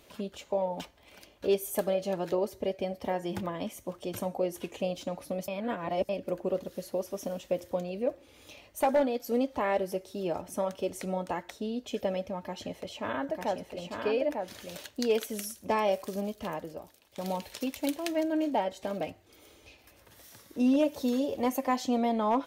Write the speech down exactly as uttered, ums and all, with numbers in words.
kit com esse sabonete de erva doce. Pretendo trazer mais, porque são coisas que o cliente não costuma ter na área. Ele procura outra pessoa se você não estiver disponível. Sabonetes unitários aqui, ó, são aqueles de montar kit. Também tem uma caixinha fechada, caso o cliente queira. E esses da Ecos unitários, ó, que eu monto kit ou então vendo unidade também. E aqui, nessa caixinha menor,